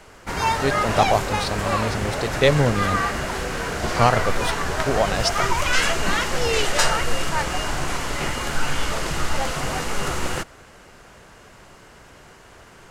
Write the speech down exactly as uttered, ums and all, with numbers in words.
Nyt on tapahtunut semmoinen niin sanotusti demonien karkotus huoneesta.